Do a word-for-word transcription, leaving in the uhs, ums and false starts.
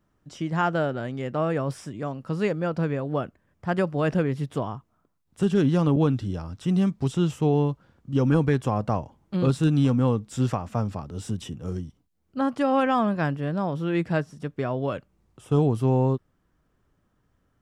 其他的人也都有使用，可是也没有特别问，他就不会特别去抓。这就一样的问题啊，今天不是说有没有被抓到，嗯、而是你有没有知法犯法的事情而已。那就会让人感觉，那我是不是一开始就不要问？所以我说，